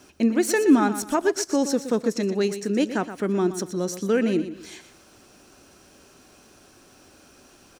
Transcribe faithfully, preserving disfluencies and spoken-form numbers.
In recent months, public schools have focused in ways to make up for months of lost learning.